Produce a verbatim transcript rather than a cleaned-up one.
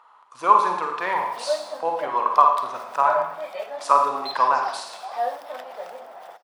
Those entertainments, popular up to that time, suddenly collapsed.